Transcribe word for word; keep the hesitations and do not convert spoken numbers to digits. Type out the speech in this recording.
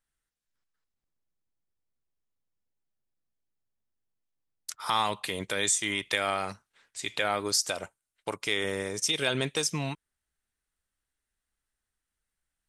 Ah, ok, entonces sí te va, sí te va a gustar. Porque sí, realmente es, mu-